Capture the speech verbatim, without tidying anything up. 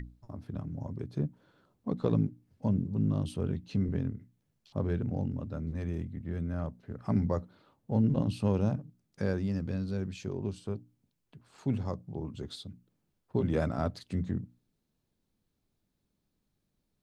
filan muhabbeti. Bakalım on, bundan sonra kim benim haberim olmadan nereye gidiyor, ne yapıyor. Ama bak ondan sonra eğer yine benzer bir şey olursa full haklı olacaksın. Full yani artık çünkü